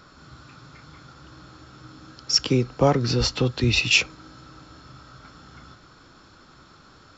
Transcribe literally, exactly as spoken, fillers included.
скейт парк за сто тысяч